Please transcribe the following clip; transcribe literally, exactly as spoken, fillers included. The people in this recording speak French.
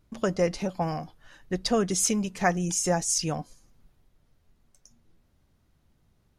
nombre d'adhérents, le taux de syndicalisation.